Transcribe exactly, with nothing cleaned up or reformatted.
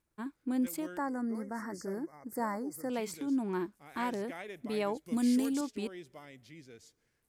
मोनसे तालमनि बाहागो जाय सोलायस्लु नङा आरो बेयाव मोननैल' बीट